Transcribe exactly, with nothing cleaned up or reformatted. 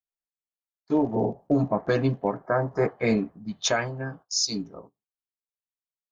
Tuvo un papel importante en "The China Syndrome".